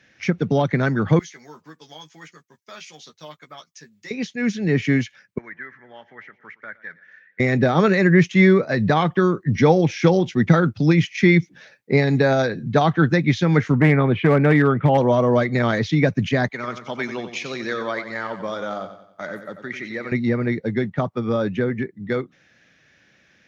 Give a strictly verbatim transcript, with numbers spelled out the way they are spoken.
Chip the Block, and I'm your host, and we're a group of law enforcement professionals that talk about today's news and issues, but we do it from a law enforcement perspective. And uh, I'm going to introduce to you uh, Doctor Joel Schultz, retired police chief. And uh, Doctor, thank you so much for being on the show. I know you're in Colorado right now. I see you got the jacket on. It's probably a little chilly there right now, but uh, I, I appreciate you having a, you having a, a good cup of uh, Joe Go.